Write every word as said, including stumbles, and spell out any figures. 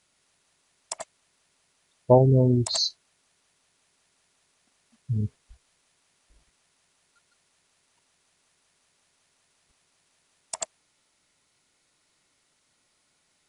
Phonemes hmm.